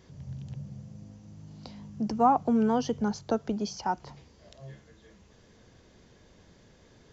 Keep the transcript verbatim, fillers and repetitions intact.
два умножить на сто пятьдесят